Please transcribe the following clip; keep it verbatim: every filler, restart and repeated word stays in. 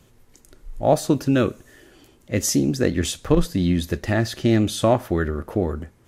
Also to note, it seems that you're supposed to use the Tascam software to record.